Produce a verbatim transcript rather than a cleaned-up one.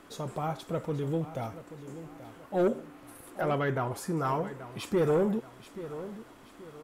sua parte para poder voltar. Ou ela vai dar um sinal esperando